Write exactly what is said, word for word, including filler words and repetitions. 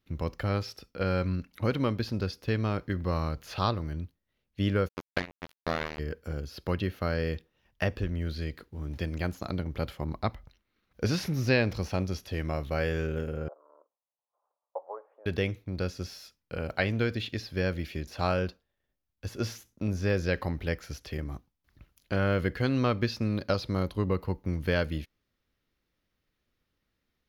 im Podcast. Ähm, heute mal ein bisschen das Thema über Zahlungen. Wie läuft das eigentlich bei äh, Spotify, Apple Music und den ganzen anderen Plattformen ab? Es ist ein sehr interessantes Thema, weil äh, obwohl viele denken, dass es äh, eindeutig ist, wer wie viel zahlt, es ist ein sehr, sehr komplexes Thema. Äh, wir können mal ein bisschen erstmal drüber gucken, wer wie